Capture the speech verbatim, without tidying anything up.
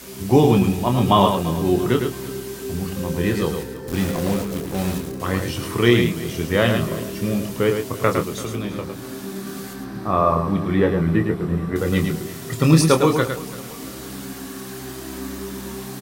Голову мало, мало там на голову прет, потому что он обрезал. Блин, а может он, а это же фрейм, это же реально, почему он это показывает, особенно это а, будет влиять на людей, как это никогда не будет. Просто мы с тобой как